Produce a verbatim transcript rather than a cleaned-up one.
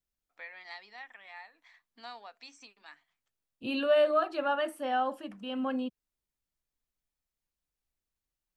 pero en la vida real, no, guapísima. Y luego llevaba ese outfit bien bonito.